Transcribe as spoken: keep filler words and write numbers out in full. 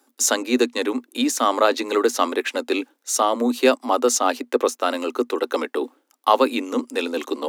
സംഗീതജ്ഞരും ഈ സാമ്രാജ്യങ്ങളുടെ സംരക്ഷണത്തിൽ സാമൂഹ്യ മത സാഹിത്യ പ്രസ്ഥാനങ്ങൾക്ക് തുടക്കമിട്ടു. അവ ഇന്നും നിലനിൽക്കുന്നു.